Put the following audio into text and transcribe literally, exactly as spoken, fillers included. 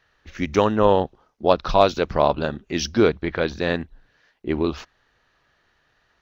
if you don't know what caused the problem, is good, because then it will